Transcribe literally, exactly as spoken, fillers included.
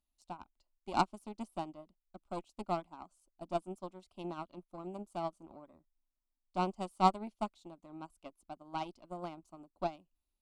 stopped. The officer descended, approached the guardhouse. A dozen soldiers came out and formed themselves in order. Dantes saw the reflection of their muskets by the light of the lamps on the quay.